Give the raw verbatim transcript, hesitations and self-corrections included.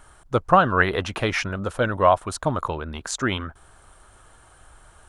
The primary education of the phonograph was comical in the extreme.